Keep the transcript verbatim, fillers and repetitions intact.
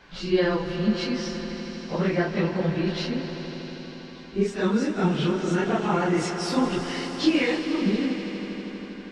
Dia ouvintes, obrigado pelo convite. Estamos então juntos, né, para falar desse assunto que é, no mínimo,